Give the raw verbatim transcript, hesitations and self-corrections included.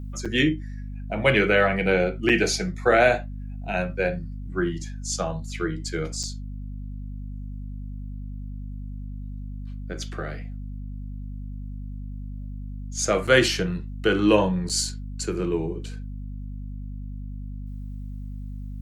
of you. And when you're there, I'm going to lead us in prayer and then read Psalm three to us. Let's pray. Salvation belongs to the Lord.